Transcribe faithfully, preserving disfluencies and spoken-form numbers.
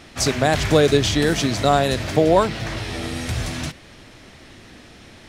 In match play this year, she's nine and four.